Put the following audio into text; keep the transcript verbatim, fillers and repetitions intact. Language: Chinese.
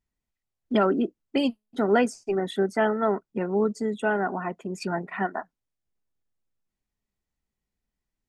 有一另一种类型的书，像那种人物自传的，我还挺喜欢看的。